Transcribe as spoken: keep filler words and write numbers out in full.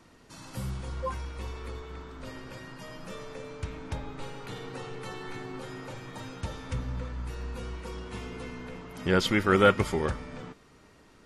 Yes, we've heard that before.